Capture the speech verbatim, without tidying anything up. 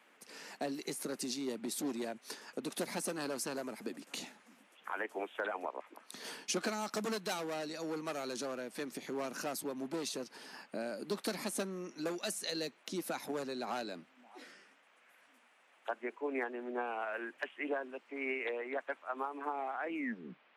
الاستراتيجية بسوريا. الدكتور حسن أهلا وسهلا، مرحبا بك. عليكم السلام والرحمة. شكرا على قبول الدعوة لأول مرة على جوهرة اف ام في حوار خاص ومباشر. دكتور حسن، لو أسألك كيف أحوال العالم؟ قد يكون يعني من الأسئلة التي يقف أمامها أي